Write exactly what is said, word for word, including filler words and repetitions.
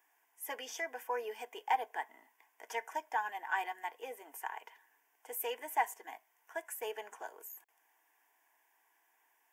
So be sure before you hit the Edit button that you're clicked on an item that is inside. To save this estimate, click Save and Close.